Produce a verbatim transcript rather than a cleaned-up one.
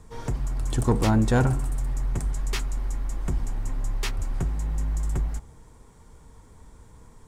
cukup lancar.